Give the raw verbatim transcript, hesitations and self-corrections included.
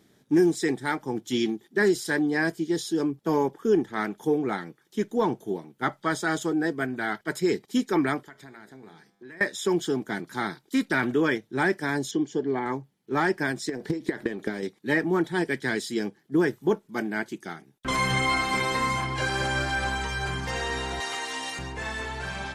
หนึ่งเส้นทางของจีนได้สัญญาที่จะเสื่อมต่อพื้นฐานโครงหลังที่กว้างขวางกับประชาชนในบรรดาประเทศที่กำลังพัฒนาทั้งหลายและส่งเสริมการค้าที่ตามด้วยรายการชุมชนลาวรายการเสียงเพลงจากแดนไกลและม่วนท้ายกระจายเสียงด้วยบทบรรณาธิการ